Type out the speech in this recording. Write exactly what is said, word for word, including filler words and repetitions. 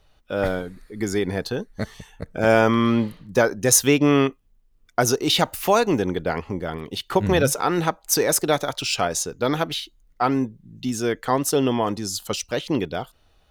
äh, gesehen hätte. ähm, da, deswegen, also ich habe folgenden Gedankengang. Ich gucke mhm. mir das an, habe zuerst gedacht, ach du Scheiße. Dann habe ich an diese Council-Nummer und dieses Versprechen gedacht.